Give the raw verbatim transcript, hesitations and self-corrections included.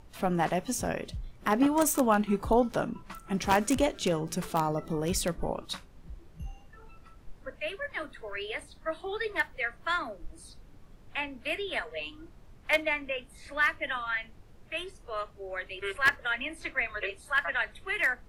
from that episode. Abby was the one who called them and tried to get Jill to file a police report. But they were notorious for holding up their phones and videoing, and then they'd slap it on Facebook, or they'd slap it on Instagram, or they'd slap it on Twitter,